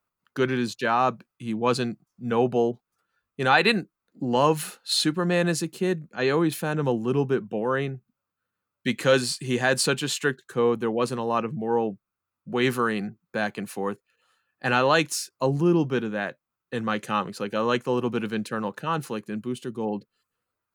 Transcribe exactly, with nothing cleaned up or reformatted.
good at his job. He wasn't noble. You know, I didn't love Superman as a kid. I always found him a little bit boring because he had such a strict code. There wasn't a lot of moral wavering back and forth. And I liked a little bit of that in my comics. Like I liked a little bit of internal conflict, and Booster Gold